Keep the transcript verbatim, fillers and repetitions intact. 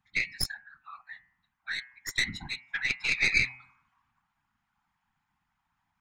changes and log and by extension infinitely variable.